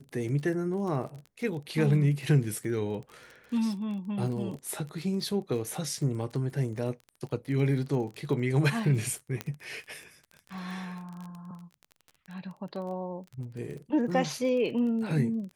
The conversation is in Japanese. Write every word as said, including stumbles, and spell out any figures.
てみたいなのは結構気軽にいうん。けるんですけど、うん、うん、うん、うあの、ん。作品紹介を冊子にまとめたいんだとかって言われると結構身構えるんではい。すよね。ああ、なるほど。ので、うん、難しい。うん、はい。うん。